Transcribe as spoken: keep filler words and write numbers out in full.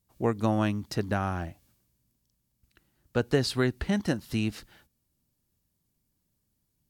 were going to die. But this repentant thief